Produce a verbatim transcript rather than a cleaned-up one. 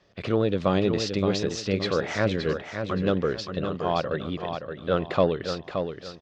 I could only divine and distinguish that stakes were hazarded on numbers and on odd or even, and on colors.